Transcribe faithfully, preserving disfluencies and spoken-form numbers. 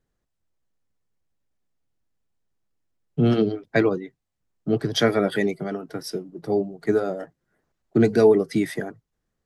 امم حلوة دي. ممكن تشغل أغاني كمان وأنت س- بتعوم وكده، يكون الجو لطيف يعني.